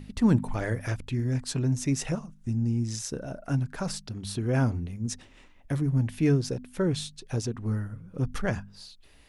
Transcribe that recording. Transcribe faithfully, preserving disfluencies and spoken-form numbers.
To inquire after your Excellency's health in these uh, unaccustomed surroundings. Everyone feels at first, as it were, oppressed.